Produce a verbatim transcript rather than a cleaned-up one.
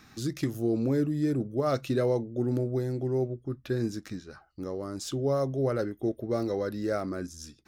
Zikiva omweruyeru gwakira waggulu mu bwengula obukutte enzikiza nga wansi waago walabika okuba nga waliyo amazzi.